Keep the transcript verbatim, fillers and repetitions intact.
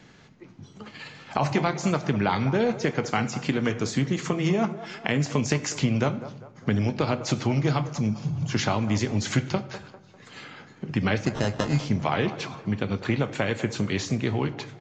Aufgewachsen auf dem Lande, circa zwanzig Kilometer südlich von hier, eins von sechs Kindern. Meine Mutter hat zu tun gehabt, um zu schauen, wie sie uns füttert. Die meiste Zeit war ich im Wald, mit einer Trillerpfeife zum Essen geholt.